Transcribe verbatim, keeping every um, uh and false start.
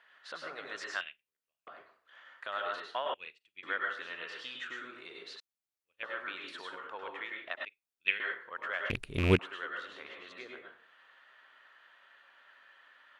something of this kind. God is always to be represented as He truly is, whatever be the sort of poetry, epic, lyric, or tragic in which the representation is given.